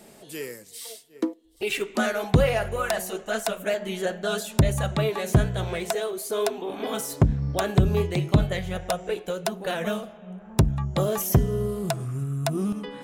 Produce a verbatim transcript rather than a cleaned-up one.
Me chuparam boi, agora só tá sofrendo os adoços. Essa pena é santa, mas eu sou um bom moço. Quando me dei conta já papei todo o caró. Osso